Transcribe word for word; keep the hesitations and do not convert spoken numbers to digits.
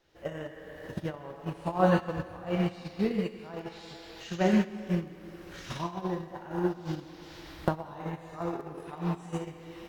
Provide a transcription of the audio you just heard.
äh, ja, die Fahne vom Vereinigten Königreich schwänzten strahlende Augen. Da war eine Frau im Fernsehen,